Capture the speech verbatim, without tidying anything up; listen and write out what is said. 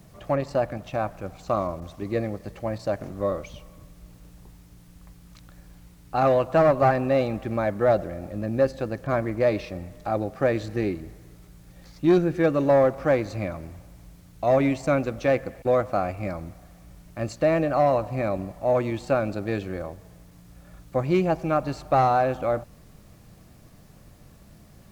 twenty-second chapter of Psalms, beginning with the twenty-second verse. I will tell of thy name to my brethren. In the midst of the congregation I will praise thee. You who fear the Lord, praise him. All you sons of Jacob, glorify him. And stand in awe of him, all you sons of Israel. For he hath not despised or